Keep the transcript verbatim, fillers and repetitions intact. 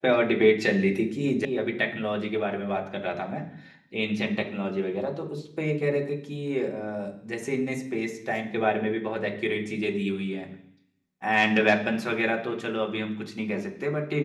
पे डिबेट चल रही थी कि अभी टेक्नोलॉजी के बारे में बात कर रहा था मैं, एंशिएंट टेक्नोलॉजी वगैरह। तो उस पे ये कह रहे थे कि अ, जैसे इनने स्पेस टाइम के बारे में भी बहुत एक्यूरेट चीज़ें दी हुई हैं, एंड वेपन्स वगैरह तो चलो अभी हम कुछ नहीं कह सकते, बट